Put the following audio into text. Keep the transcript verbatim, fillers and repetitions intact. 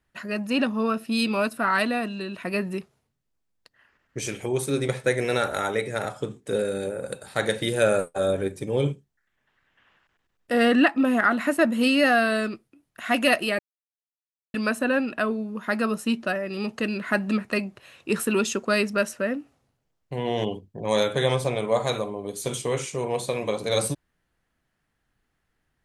الحاجات دي لو هو في مواد فعالة للحاجات دي. مش الحبوب السوداء دي بحتاج ان انا اعالجها، اخد آه، حاجة فيها آه، ريتينول؟ أه لا، ما هي على حسب هي حاجة يعني، مثلا او حاجة بسيطة يعني، ممكن حد محتاج يغسل وشه كويس بس، فاهم. امم هو الفكرة مثلا الواحد لما بيغسلش وشه مثلا، بغسل